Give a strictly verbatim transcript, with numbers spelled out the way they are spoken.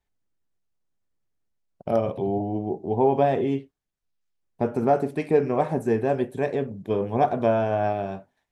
اه و- وهو بقى ايه، فانت بقى تفتكر ان واحد زي ده متراقب مراقبة